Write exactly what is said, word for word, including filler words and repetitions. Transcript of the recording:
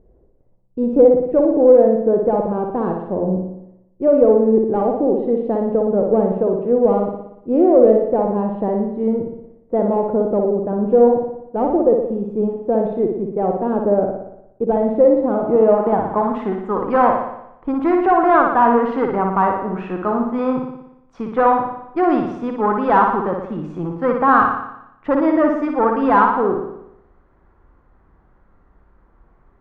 以前中国人则叫它大虫，又由于老虎是山中的万兽之王，也有人叫它山君。在猫科动物当中，老虎的体型算是比较大的，一般身长约有两公尺左右，平均重量大约是两百五十公斤。其中又以西伯利亚虎的体型最大，成年的西伯利亚虎